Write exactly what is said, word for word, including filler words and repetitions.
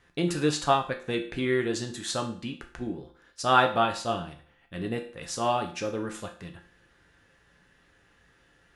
Into this topic they peered as into some deep pool, side by side, and in it they saw each other reflected.